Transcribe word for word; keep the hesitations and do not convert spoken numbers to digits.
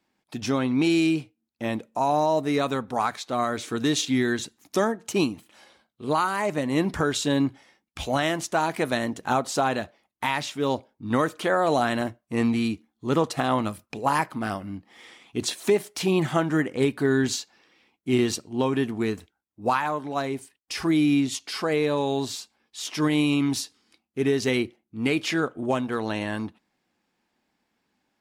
to join me and all the other Brock Stars for this year's thirteenth live and in-person Plan Stock event outside of Asheville, North Carolina, in the little town of Black Mountain. It's fifteen hundred acres, is loaded with wildlife, trees, trails, streams. It is a nature wonderland.